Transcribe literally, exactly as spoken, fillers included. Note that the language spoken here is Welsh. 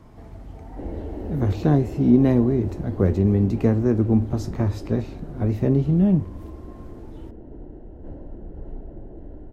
Efallai aeth hi newid ac wedyn mynd i gerdded o gwmpas y castell ar ei phen ei hunain.